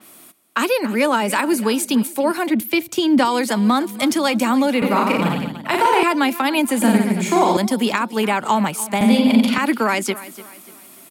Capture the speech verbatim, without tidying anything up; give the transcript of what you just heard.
I didn't realize I was wasting four hundred fifteen dollars a month until I downloaded Rocket Money. I thought I had my finances under control until the app laid out all my spending and categorized it